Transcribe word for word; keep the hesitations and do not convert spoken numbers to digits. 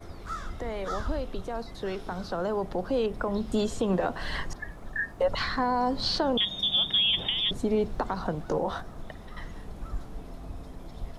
对，我会比较属于防守类，我不会攻击性的。他胜几率大很多。